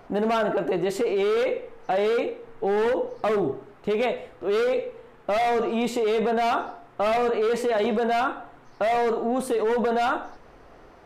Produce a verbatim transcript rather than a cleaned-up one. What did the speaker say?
निर्माण करते हैं, जैसे ए, ऐ, ओ, औ, ठीक है। तो ए और ई से ए बना, और ए से आई बना, और ऊ से ओ बना,